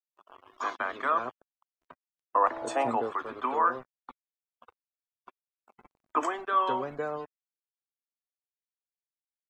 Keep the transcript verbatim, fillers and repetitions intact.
Then back up. A rectangle for the door. The window. The window.